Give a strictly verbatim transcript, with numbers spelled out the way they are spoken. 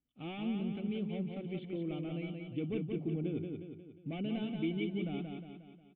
आं नोंथांनि हम सार्भिसखौ लानानै जोबोद दुखु मोनो मानोना बेनि गुना